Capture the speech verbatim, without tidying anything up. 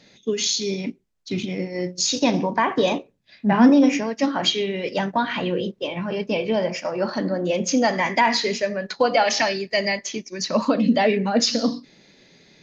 宿是就是七点多八点，然后那个时候正好是阳光还有一点，然后有点热的时候，有很多年轻的男大学生们脱掉上衣在那踢足球或者打羽毛球。